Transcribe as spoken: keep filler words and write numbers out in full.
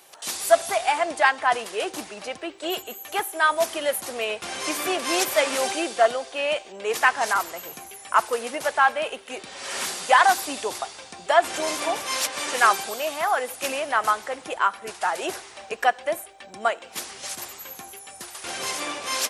सबसे अहम जानकारी ये कि बीजेपी की इक्कीस नामों की लिस्ट में किसी भी सहयोगी दलों के नेता का नाम नहीं है। आपको ये भी बता दें, ग्यारह सीटों पर दस जून को चुनाव होने हैं और इसके लिए नामांकन की आखिरी तारीख इकतीस मई है।